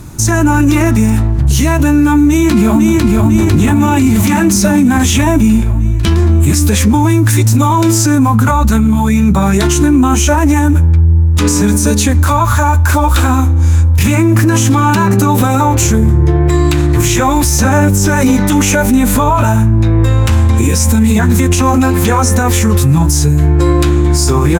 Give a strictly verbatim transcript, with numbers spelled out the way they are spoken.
Cena na niebie, jeden na milion, milion. Nie ma ich więcej na ziemi. Jesteś moim kwitnącym ogrodem, moim bajecznym marzeniem. Serce cię kocha, kocha, piękne szmaragdowe oczy. Wziął serce i duszę w niewolę. Jestem jak wieczorna gwiazda wśród nocy. Zoja